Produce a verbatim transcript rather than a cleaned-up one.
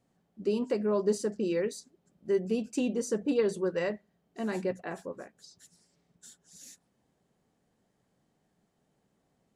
the integral disappears, the dt disappears with it, and I get f of x.